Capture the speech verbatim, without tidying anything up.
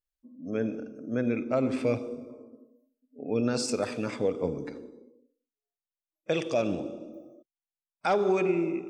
من من الألفا ونسرح نحو الأوميجا. القانون: أول